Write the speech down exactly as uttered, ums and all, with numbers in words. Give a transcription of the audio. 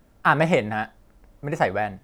อ่านไม่เห็นฮะไม่ได้ใส่แว่น